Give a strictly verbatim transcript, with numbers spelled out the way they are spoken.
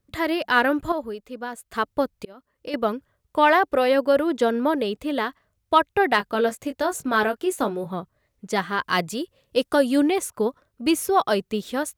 ଠାରେ ଆରମ୍ଭ ହୋଇଥିବା ସ୍ଥାପତ୍ୟ ଏବଂ କଳା ପ୍ରୟୋଗରୁ ଜନ୍ମ ନେଇଥିଲା ପଟ୍ଟଡାକଲସ୍ଥିତ ସ୍ମାରକୀ ସମୂହ, ଯାହା ଆଜି ଏକ ୟୁନେସ୍କୋ ବିଶ୍ୱ ଐତିହ୍ୟ